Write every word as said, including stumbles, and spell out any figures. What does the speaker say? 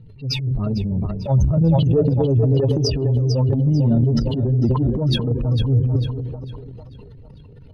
Bien sûr, par exemple, entre un homme qui jette de la café sur une maison ruinée et un autre qui donne des coups de poing sur le peinture.